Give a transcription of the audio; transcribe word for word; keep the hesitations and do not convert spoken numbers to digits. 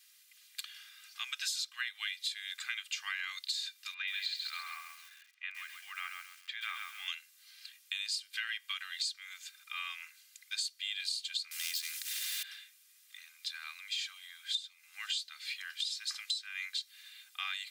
Um, but this is a great way to kind of try out the latest uh, Android four point two point one, and it's very buttery smooth. Um, the speed is just amazing. And uh, let me show you some more stuff here. System settings. Uh, you